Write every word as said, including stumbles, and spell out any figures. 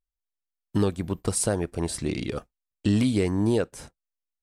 Ноги будто сами понесли ее. «Лия, нет!»